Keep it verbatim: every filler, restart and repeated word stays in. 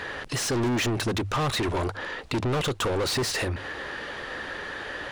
This allusion to the departed one did not at all assist him.